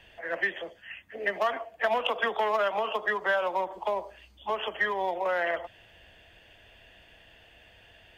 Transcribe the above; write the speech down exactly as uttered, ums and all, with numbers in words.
Hai capito? È molto più, è molto più bello, molto più... Eh,